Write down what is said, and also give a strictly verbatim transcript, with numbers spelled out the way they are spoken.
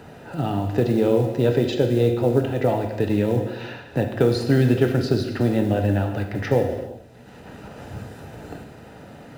uh, video, the F H W A culvert hydraulic video, that goes through the differences between inlet and outlet control.